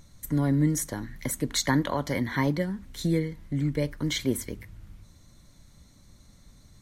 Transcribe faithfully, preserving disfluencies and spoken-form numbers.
Neumünster. Es gibt Standorte in Heide, Kiel, Lübeck und Schleswig.